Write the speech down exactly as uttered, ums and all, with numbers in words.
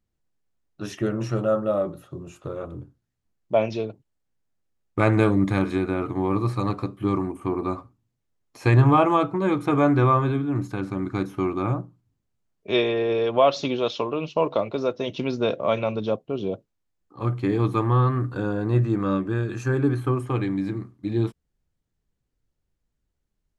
Dış görünüş önemli abi sonuçta yani. Bence de. Ben de bunu tercih ederdim bu arada. Sana katılıyorum bu soruda. Senin var mı aklında yoksa ben devam edebilirim istersen birkaç soru daha. Ee, varsa güzel sorularını sor kanka. Zaten ikimiz de aynı anda cevaplıyoruz ya. Okey, o zaman e, ne diyeyim abi? Şöyle bir soru sorayım. Bizim biliyorsun